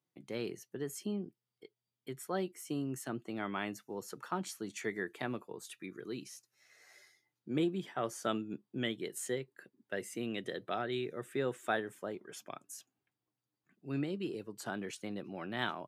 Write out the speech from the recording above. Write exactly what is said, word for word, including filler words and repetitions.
or days, but it seems it's like seeing something our minds will subconsciously trigger chemicals to be released. Maybe how some may get sick by seeing a dead body or feel fight or flight response. We may be able to understand it more now